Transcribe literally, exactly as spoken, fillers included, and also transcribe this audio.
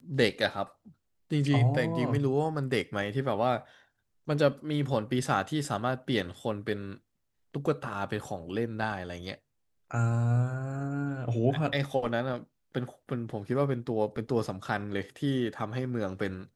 เด็กอะครับจริอ๋งๆแต่จริงๆไม่อรู้ว่ามันเด็กไหมที่แบบว่ามันจะมีผลปีศาจที่สามารถเปลี่ยนคนเป็นตุ๊กตาเป็นของเล่นได้อะไรเงี้ยอ่าโอ้โหผัดไอ้คนนั้นอะเป็นเป็นผมคิดว่าเป็นตัวเป็นตัวสำคัญเลยที่ทำให้เมืองเป็น